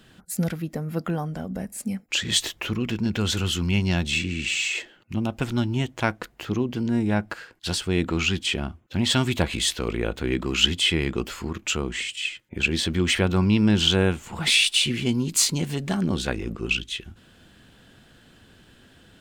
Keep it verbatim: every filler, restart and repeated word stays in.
z Norwidem wygląda obecnie. Czy jest trudny do zrozumienia dziś? No na pewno nie tak trudny jak za swojego życia. To niesamowita historia, to jego życie, jego twórczość. Jeżeli sobie uświadomimy, że właściwie nic nie wydano za jego życie.